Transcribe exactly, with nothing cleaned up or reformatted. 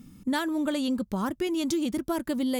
நான் உங்களை இங்கு பார்ப்பேன் என்று எதிர்பார்க்கவில்லை.